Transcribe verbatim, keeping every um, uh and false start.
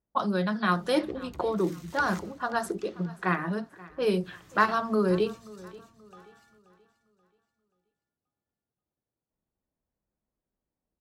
Mọi người năm nào Tết cũng đi cô đùng, tức là cũng tham gia sự kiện đùng cả thôi. Thì ba lăm người đi.